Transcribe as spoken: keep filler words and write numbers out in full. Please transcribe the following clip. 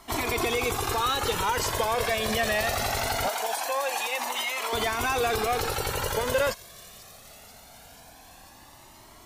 करके चलेगी। पाँच हार्स पावर का इंजन है और दोस्तों ये मुझे रोजाना लगभग पंद्रह